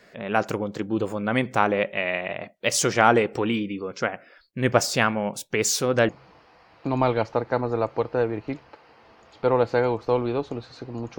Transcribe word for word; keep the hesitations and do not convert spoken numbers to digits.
eh, l'altro contributo fondamentale è, è sociale e politico, cioè noi passiamo spesso dal... No malgastar camas de la puerta de Virgil. Espero les haya gustado el video, se les hace mucho